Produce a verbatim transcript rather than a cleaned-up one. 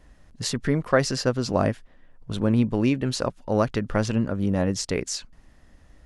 The supreme crisis of his life was when he believed himself elected President of the United States.